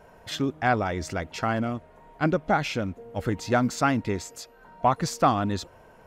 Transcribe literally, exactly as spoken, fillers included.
allies like China and the passion of its young scientists, Pakistan is